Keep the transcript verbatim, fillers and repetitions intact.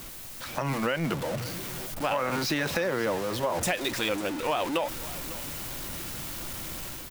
Unrenderable? Well, oh, is he ethereal as well? Technically unrenderable. Well, not...